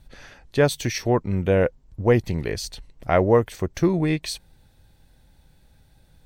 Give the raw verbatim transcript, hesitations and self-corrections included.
just to shorten their waiting list. I worked for two weeks